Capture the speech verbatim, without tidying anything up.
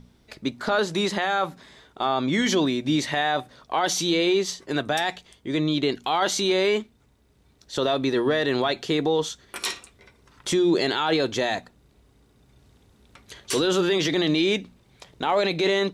Because these have, um, usually these have R C As in the back, you're going to need an R C A, so that would be the red and white cables, to an audio jack. So those are the things you're going to need. Now we're going to get into